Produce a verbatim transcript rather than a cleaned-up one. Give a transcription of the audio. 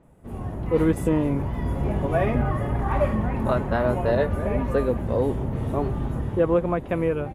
What are we seeing? What, that out there? It's like a boat. Oh. Yeah, but look at my camera.